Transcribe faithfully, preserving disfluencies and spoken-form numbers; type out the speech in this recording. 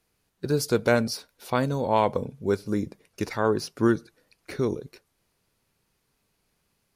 It is the band's final album with lead guitarist Brett Kulick.